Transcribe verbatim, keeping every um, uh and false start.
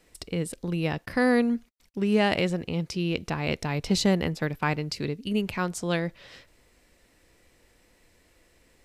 is Leah Kern. Leah is an anti-diet dietitian and certified intuitive eating counselor.